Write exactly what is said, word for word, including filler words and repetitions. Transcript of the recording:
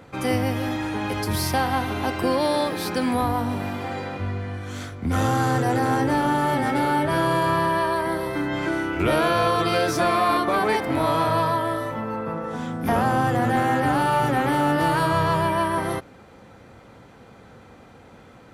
Et tout ça à cause de moi. La la la la la la la. Pleure les arbres avec moi. La la la la la la la.